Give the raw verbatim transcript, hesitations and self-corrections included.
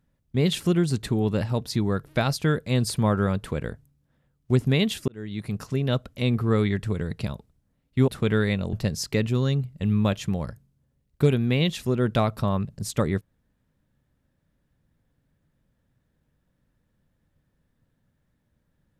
ManageFlitter is a tool that helps you work faster and smarter on Twitter. With ManageFlitter, you can clean up and grow your Twitter account. You'll Twitter analytics, scheduling, and much more. Go to manage flitter dot com and start your